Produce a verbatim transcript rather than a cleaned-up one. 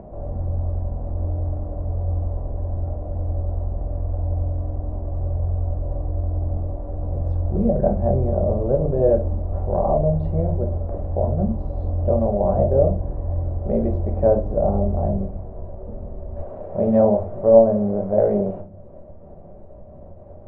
Weird, I'm having a little bit of problems here with the performance. Don't know why though. Maybe it's because um, I'm, well, you know, Berlin is a very